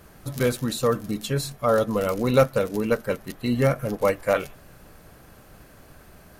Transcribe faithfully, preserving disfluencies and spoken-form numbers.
Florida's best resort beaches are at Marahuila, Talhuila, Calpitilla, and Guaycal.